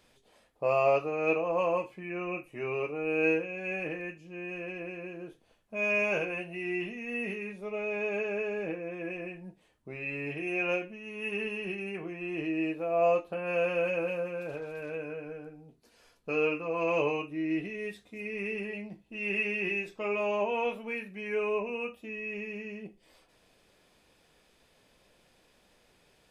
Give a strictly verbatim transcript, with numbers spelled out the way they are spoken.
Father of future ages, and his reign will be without end. The Lord is King, he is clothed with beauty.